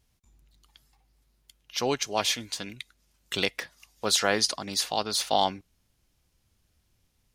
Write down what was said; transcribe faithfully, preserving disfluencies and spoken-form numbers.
George Washington Glick was raised on his father's farm.